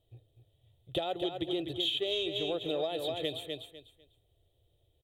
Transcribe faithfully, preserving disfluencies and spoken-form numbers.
God would begin to change and work in their lives and transform.